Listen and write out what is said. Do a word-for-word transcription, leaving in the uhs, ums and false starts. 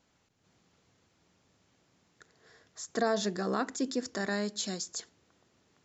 стражи галактики вторая часть